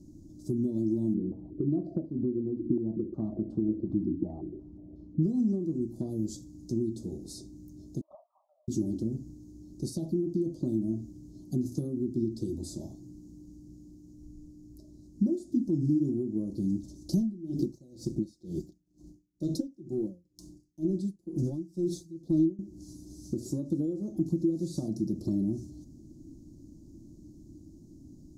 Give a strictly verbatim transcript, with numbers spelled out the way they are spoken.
for milling lumber. The next step would be to make sure you have the proper tools to do the job. Milling lumber requires three tools. The first would be a jointer, the second would be a planer, and the third would be a table saw. Most people new to woodworking tend to make a classic mistake. They'll take the board and they'll just put one face to the planer, they'll flip it over and put the other side to the planer,